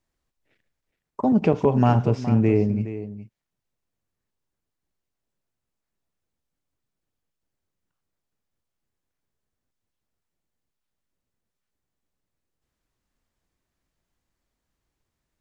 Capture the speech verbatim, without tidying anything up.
Como que é o formato assim dele?